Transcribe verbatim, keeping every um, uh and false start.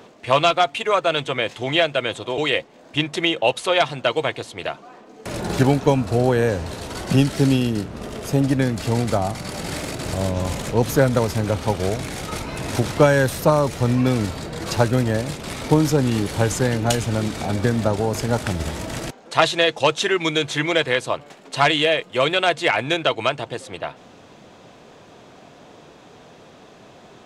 변화가 필요하다는 점에 동의한다면서도 보호에 빈틈이 없어야 한다고 밝혔습니다. 기본권 보호에 빈틈이 생기는 경우가 어, 없어야 한다고 생각하고 국가의 수사 권능 작용에 혼선이 발생해서는 안 된다고 생각합니다. 자신의 거취를 묻는 질문에 대해선 자리에 연연하지 않는다고만 답했습니다.